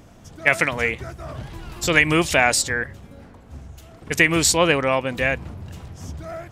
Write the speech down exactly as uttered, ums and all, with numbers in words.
Definitely. So they move faster. If they move slow, they would have all been dead.